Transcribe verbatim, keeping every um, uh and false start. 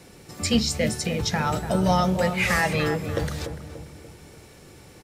Teach this to your child along with having